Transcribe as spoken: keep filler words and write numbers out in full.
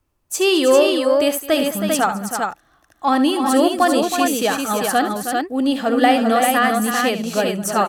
छियो त्यस्तै हुन्छ। अनि जो पनि शिष्य आउँछन् उनीहरूलाई नशा निषेध गरिन्छ।